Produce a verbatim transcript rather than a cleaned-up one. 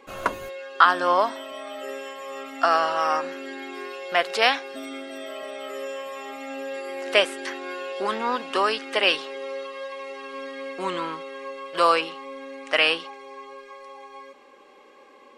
Alo? Uh, merge? Test. unu, doi, trei. unu, doi, trei.